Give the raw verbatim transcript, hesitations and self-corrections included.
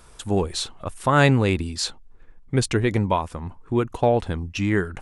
voice, a fine lady's. Mister Higginbotham, who had called him, jeered.